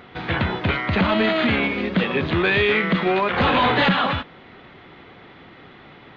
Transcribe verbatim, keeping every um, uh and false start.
Tommy peed in his leg quarter. Come on now.